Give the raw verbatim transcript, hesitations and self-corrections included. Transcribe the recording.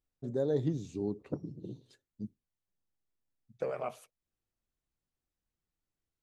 dela é risoto. Então ela